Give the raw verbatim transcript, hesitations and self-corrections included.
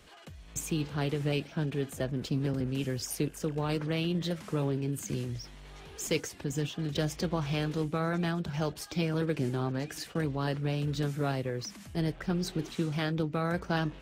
Seat height of eight hundred seventy millimeters suits a wide range of growing inseams. Six-position adjustable handlebar mount helps tailor ergonomics for a wide range of riders, and it comes with two handlebar clamp